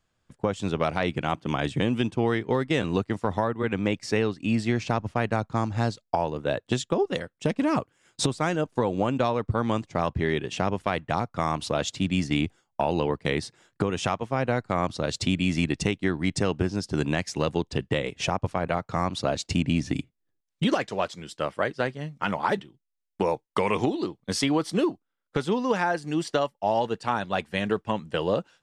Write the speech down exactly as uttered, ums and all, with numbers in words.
Questions about how you can optimize your inventory, or again, looking for hardware to make sales easier, Shopify dot com has all of that. Just go there, check it out. So sign up for a one dollar per month trial period at Shopify dot com slash T D Z, all lowercase. Go to Shopify dot com slash T D Z to take your retail business to the next level today. Shopify dot com slash T D Z. You like to watch new stuff, right, Zygang? I know I do. Well, go to Hulu and see what's new. Because Hulu has new stuff all the time, like Vanderpump Villa,